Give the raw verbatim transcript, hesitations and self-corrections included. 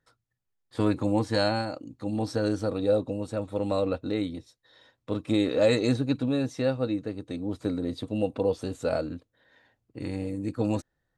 sobre cómo se ha, cómo se ha desarrollado, cómo se han formado las leyes. Porque eh, eso que tú me decías ahorita, que te gusta el derecho como procesal, eh, de cómo